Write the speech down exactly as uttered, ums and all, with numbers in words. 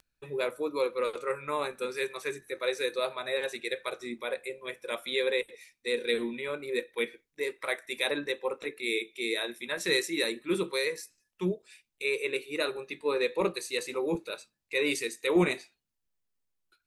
jugar fútbol, pero otros no. Entonces, no sé si te parece de todas maneras, si quieres participar en nuestra fiebre de reunión y después de practicar el deporte que, que al final se decida. Incluso puedes tú eh, elegir algún tipo de deporte si así lo gustas. ¿Qué dices? ¿Te unes?